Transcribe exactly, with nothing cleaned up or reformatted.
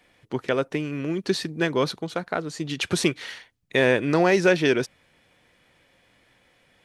Porque ela tem muito esse negócio com sarcasmo, assim, de tipo assim, é, não é exagero.